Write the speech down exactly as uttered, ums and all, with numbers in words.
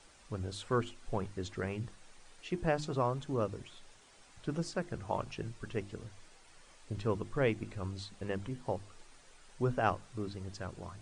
When this first point is drained, she passes on to others, to the second haunch in particular, until the prey becomes an empty hulk without losing its outline.